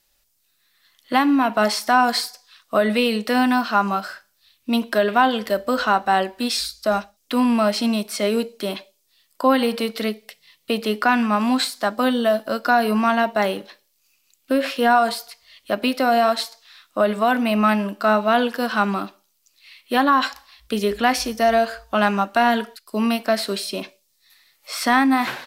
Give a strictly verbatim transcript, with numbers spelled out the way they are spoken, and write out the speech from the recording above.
Lämmäpast aast ol viil tõõnõ hamõh, minkõl valgõ põha pääl pisto tummo sinitse juti. Koolitütrik pidi kandma musta põllõ õga jumalapäiv. Põhjaost ja pidojaost ol vormimann ka valgõ hamõ. Jalah pidi klassitarõh olema pääl kummiga sussi. Sääne